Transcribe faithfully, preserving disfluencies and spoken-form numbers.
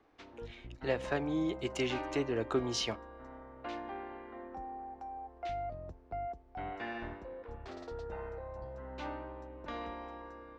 La famille est éjectée de la commission.